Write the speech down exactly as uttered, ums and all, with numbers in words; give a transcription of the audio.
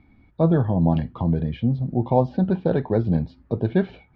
Other harmonic combinations will cause sympathetic resonance, but the fifth